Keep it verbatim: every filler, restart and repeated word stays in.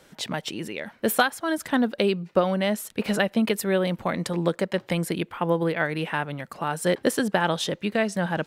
much, much easier. This last one is kind of a bonus because I think it's really important to look at the things that you probably already have in your closet. This is Battleship. You guys know how to